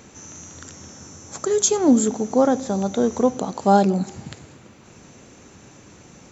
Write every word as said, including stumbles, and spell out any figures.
включи музыку город золотой группа аквариум